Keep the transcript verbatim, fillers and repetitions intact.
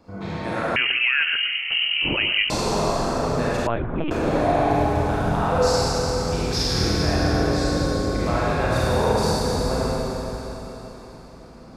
That's why we us, the extreme matters, divided as follows.